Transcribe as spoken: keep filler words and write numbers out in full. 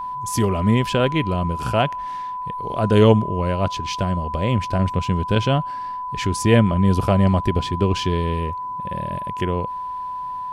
שיא עולמי אפשר להגיד, למרחק, עד היום הוא היה רץ של שתיים ארבעים, שתיים שלושים ותשע, שהוא סיים, אני זוכר, אני אמרתי בשידור ש... כאילו,